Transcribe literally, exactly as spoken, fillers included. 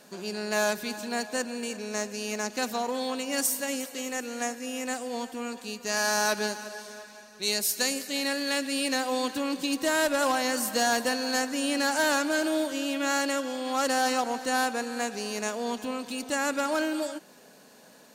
إلا فتنة للذين كفروا ليستيقن الذين أوتوا الكتاب ليستيقن الذين أوتوا الكتاب ويزداد الذين آمنوا إيمانا ولا يرتاب الذين أوتوا الكتاب والمؤمنون